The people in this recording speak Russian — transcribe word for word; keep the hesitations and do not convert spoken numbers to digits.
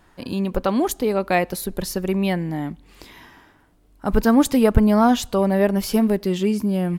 И не потому, что я какая-то суперсовременная, а потому что я поняла, что, наверное, всем в этой жизни